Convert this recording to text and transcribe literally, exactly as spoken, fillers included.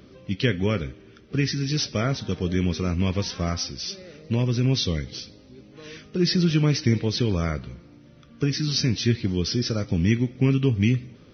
e que agora precisa de espaço para poder mostrar novas faces, novas emoções. Preciso de mais tempo ao seu lado. Preciso sentir que você estará comigo quando dormir,